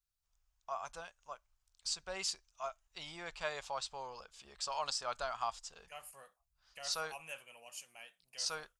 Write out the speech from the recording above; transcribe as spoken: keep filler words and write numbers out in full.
I, I don't like. So basically, are you okay if I spoil it for you? Because honestly, I don't have to. Go for it. Go so, for it. I'm never gonna watch it, mate. Go so, for it.